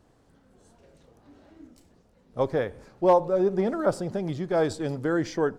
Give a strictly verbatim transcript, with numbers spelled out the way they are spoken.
Okay, well, the, the interesting thing is you guys, in very short